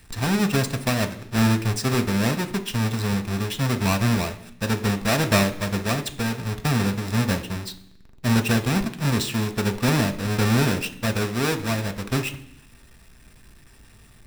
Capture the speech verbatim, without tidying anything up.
So how do we justify it when we consider the wonderful changes in the conditions of modern life that have been brought about by the widespread employment of these inventions, and the gigantic industries that have grown up and been nourished by their worldwide application?